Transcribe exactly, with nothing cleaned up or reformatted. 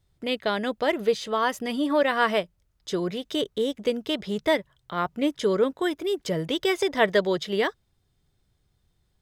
अपने कानों पर विश्वास नहीं हो रहा है! चोरी के एक दिन के भीतर आपने चोरों को इतनी जल्दी कैसे धर दबोच लिया?